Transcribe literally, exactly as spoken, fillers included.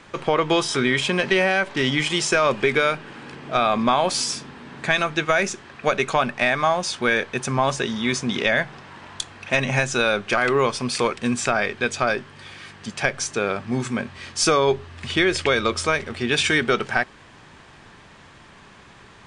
The portable solution that they have, they usually sell a bigger uh, mouse kind of device, what they call an air mouse, where it's a mouse that you use in the air, and it has a gyro of some sort inside. That's how it detects the movement. So here's what it looks like. Okay, just show you a bit of the pack.